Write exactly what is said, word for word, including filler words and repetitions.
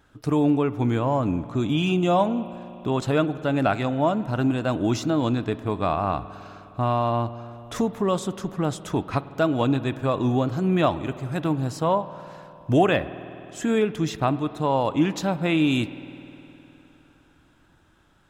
들어온 걸 보면 그 이인영 또 자유한국당의 나경원, 바른미래당 오신환 원내대표가 아, 투 플러스 투 플러스 투 각 당 원내대표와 의원 한 명 이렇게 회동해서 모레 수요일 두 시 반부터 일 차 회의